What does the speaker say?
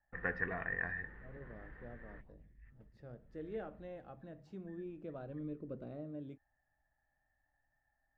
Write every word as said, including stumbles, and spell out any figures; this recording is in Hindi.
पता चला आया है। अरे वाह, क्या बात है। अच्छा चलिए, आपने आपने अच्छी मूवी के बारे में मेरे को बताया है, मैं लिख